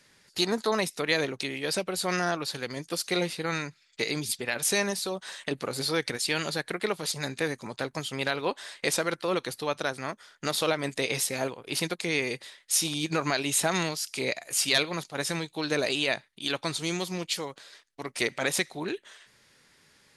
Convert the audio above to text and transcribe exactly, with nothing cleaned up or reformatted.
Tiene toda una historia de lo que vivió esa persona, los elementos que le hicieron eh, inspirarse en eso, el proceso de creación. O sea, creo que lo fascinante de como tal consumir algo es saber todo lo que estuvo atrás, ¿no? No solamente ese algo. Y siento que si normalizamos que si algo nos parece muy cool de la I A y lo consumimos mucho porque parece cool,